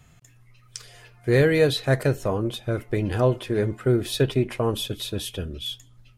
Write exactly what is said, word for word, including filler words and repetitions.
Various hackathons have been held to improve city transit systems.